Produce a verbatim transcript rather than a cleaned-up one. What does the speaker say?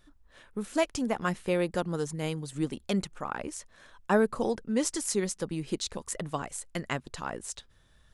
Reflecting that my fairy godmother's name was really Enterprise, I recalled Mister Cyrus W. Hitchcock's advice and advertised.